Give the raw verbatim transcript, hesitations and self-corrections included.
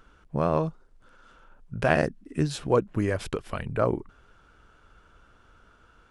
Well, that is what we have to find out.